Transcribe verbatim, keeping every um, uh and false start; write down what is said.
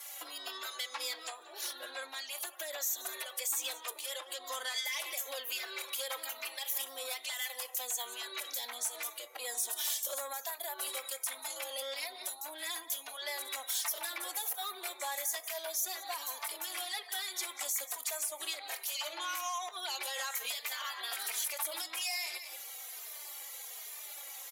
Mínima me miento, lo normalizo pero eso no es lo que siento. Quiero que corra el aire o el viento. Quiero caminar firme y aclarar mis pensamientos. Ya no sé lo que pienso, todo va tan rápido que esto me duele lento. Muy lento, muy lento, sonando de fondo, parece que lo sepa. Que me duele el pecho, que se escuchan sus grietas. Que Dios no ahoga, pero aprieta, que esto me tiene